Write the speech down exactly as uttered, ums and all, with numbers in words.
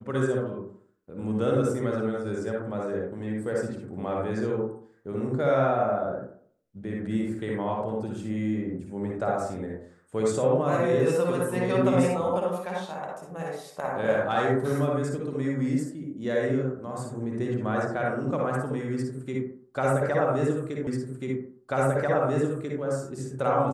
por exemplo, mudando assim mais ou menos o exemplo, mas é, comigo foi assim, tipo, uma vez eu, eu nunca bebi e fiquei mal a ponto de, de vomitar, assim, né? Foi só uma Ai, vez. Eu vou dizer que eu também não, para não ficar chato, mas tá. É, aí foi uma vez que eu tomei uísque e aí, nossa, vomitei demais, cara, nunca mais tomei uísque, fiquei, por causa daquela vez eu fiquei com uísque, fiquei, por causa daquela vez eu fiquei com esse, esse trauma.